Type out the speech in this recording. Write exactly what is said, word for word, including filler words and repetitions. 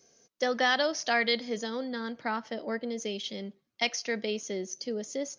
Delgado started his own non-profit organization, Extra Bases, to assist